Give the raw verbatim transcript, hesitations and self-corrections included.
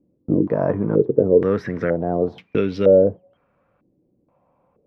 Oh God, who knows what the hell those things are now? Those uh,